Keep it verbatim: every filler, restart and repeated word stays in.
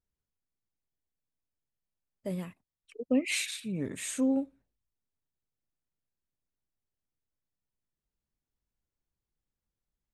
等一下，有本史书，